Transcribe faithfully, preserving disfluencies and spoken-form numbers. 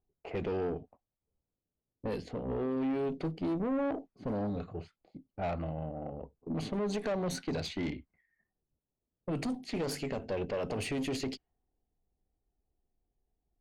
けど、ね、そういう時もその音楽を好き、あのー、その時間も好きだし、どっちが好きかって言われたら多分集中してき